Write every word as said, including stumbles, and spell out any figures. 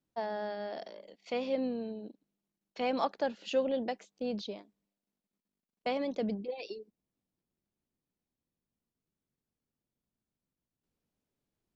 آه، فاهم فاهم اكتر في شغل الباك ستيج يعني. فاهم انت بتبيع ايه.